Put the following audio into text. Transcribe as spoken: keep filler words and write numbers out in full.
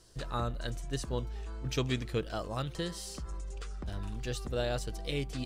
and enter this one, which will be the code Atlantis. Um, just over there, so it's A T